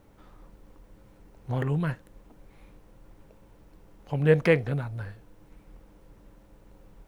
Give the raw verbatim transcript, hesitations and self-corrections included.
หมอรู้ไหมผมเรียนเก่งขนาดไหน